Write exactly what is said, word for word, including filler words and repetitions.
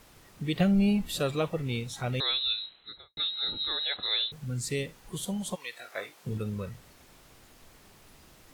बिथांनि फिसाज्लाफोरनि सानै मोनसे गुसुं समनि थाखाय नुदोंमोन।